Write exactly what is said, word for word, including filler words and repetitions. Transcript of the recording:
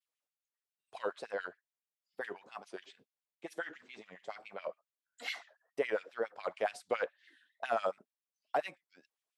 part to their variable compensation. It gets very confusing when you're talking about data through a podcast, but um, I think